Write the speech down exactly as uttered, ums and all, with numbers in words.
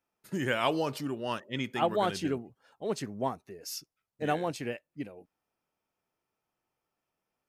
Yeah, I want you to want anything. I we're want you do. to. I want you to want this, and yeah. I want you to, you know,